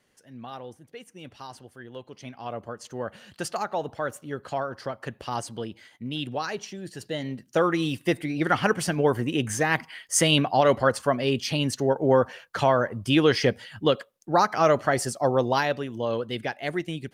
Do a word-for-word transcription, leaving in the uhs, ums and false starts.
and models, it's basically impossible for your local chain auto parts store to stock all the parts that your car or truck could possibly need. Why choose to spend thirty, fifty, even one hundred percent more for the exact same auto parts from a chain store or car dealership? Look, Rock Auto prices are reliably low. They've got everything you could